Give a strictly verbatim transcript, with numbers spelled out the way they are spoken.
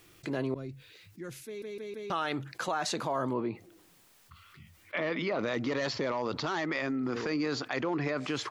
Anyway, your favorite time classic horror movie. And yeah, I get asked that all the time. And the thing is, I don't have just